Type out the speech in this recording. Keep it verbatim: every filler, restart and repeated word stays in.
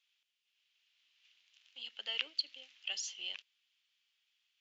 Я подарю тебе рассвет.